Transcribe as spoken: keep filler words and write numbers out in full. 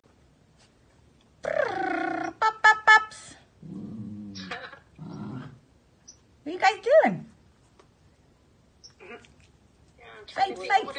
What are you guys doing? Say, say,